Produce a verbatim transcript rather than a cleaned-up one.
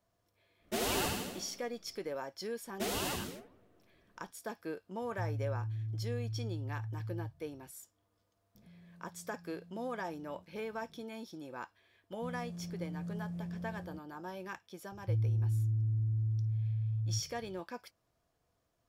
石狩地区ではじゅうさんにんが、熱田区毛来ではじゅういちにんが亡くなっています。熱田区毛来の平和記念碑には毛来地区で亡くなった方々の名前が刻まれています。石狩の各